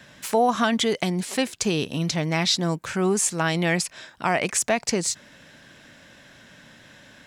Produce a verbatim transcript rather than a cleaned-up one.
four hundred fifty international cruise liners are expected